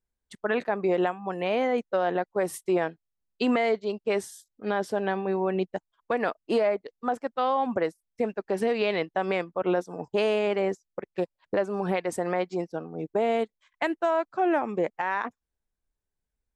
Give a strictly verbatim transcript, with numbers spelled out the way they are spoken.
por el cambio de la moneda y toda la cuestión. Y Medellín, que es una zona muy bonita. Bueno, y hay- más que todo hombres, siento que se vienen también por las mujeres, porque las mujeres en Medellín son muy bellas. En toda Colombia. Ah,